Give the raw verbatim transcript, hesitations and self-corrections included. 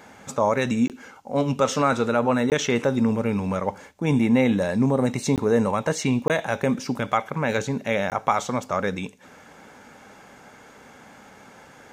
storia di un personaggio della Bonelli a scelta di numero in numero. Quindi nel numero venticinque del novantacinque su Ken Parker Magazine è apparsa una storia di